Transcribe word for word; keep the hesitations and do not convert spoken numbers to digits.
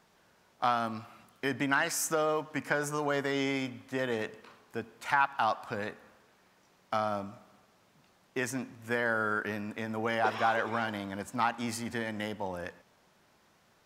Um, it'd be nice, though, because of the way they did it, the tap output um, isn't there in, in the way I've got it running, and it's not easy to enable it.